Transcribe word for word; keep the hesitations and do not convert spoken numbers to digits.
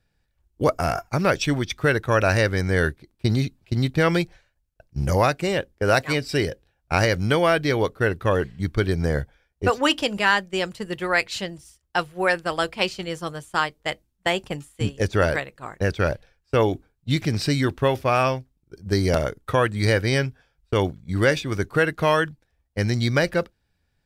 What, uh, I'm not sure which credit card I have in there. Can you can you tell me? No, I can't because I can't see it. I have no idea what credit card you put in there. It's, but we can guide them to the directions of where the location is on the site that they can see that's right. the credit card. That's right. So you can see your profile, the uh, card you have in. So you register with a credit card, and then you make up.